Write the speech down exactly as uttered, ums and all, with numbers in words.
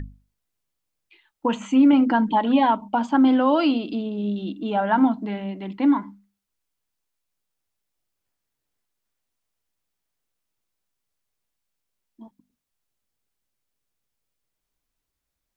Pues sí, me encantaría. Pásamelo y, y- y hablamos de- del tema.